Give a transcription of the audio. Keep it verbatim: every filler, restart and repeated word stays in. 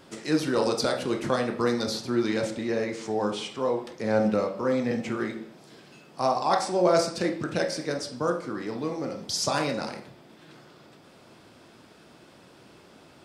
Israel that's actually trying to bring this through the F D A for stroke and uh, brain injury. Uh, oxaloacetate protects against mercury, aluminum, cyanide.